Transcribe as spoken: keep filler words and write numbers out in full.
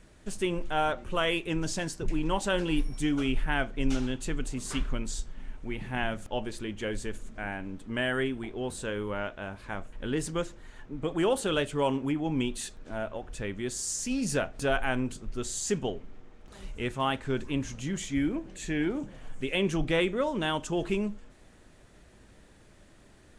Interesting uh, play in the sense that we not only do we have in the nativity sequence, we have obviously Joseph and Mary, we also uh, uh, have Elizabeth, but we also later on we will meet uh, Octavius Caesar uh, and the Sibyl. If I could introduce you to the angel Gabriel now talking